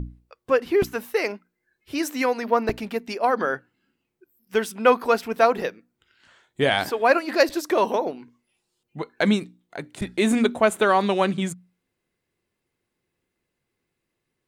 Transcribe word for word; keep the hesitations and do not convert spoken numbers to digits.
But here's the thing. He's the only one that can get the armor. There's no quest without him. Yeah. So why don't you guys just go home? I mean, isn't the quest there on the one he's...